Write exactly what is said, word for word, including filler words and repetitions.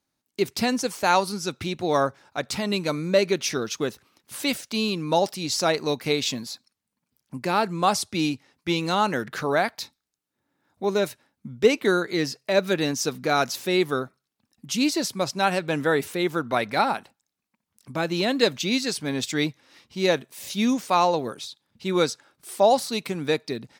If tens of thousands of people are attending a mega church with fifteen multi-site locations, God must be being honored, correct? Well, if bigger is evidence of God's favor, Jesus must not have been very favored by God. By the end of Jesus' ministry, he had few followers. He was falsely convicted,